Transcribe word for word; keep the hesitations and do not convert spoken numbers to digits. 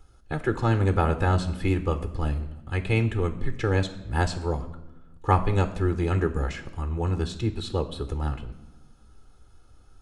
After climbing about a thousand feet above the plain, I came to a picturesque massive rock, cropping up through the underbrush on one of the steepest slopes of the mountain.